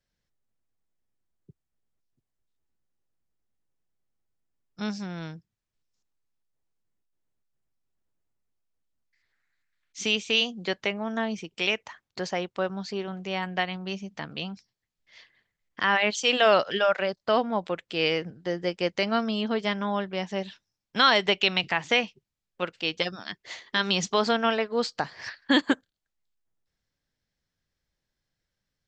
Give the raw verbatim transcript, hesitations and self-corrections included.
Ujú. Sí, sí, yo tengo una bicicleta, entonces ahí podemos ir un día a andar en bici también. A ver si lo, lo retomo, porque desde que tengo a mi hijo ya no volví a hacer. No, desde que me casé, porque ya ma- a mi esposo no le gusta.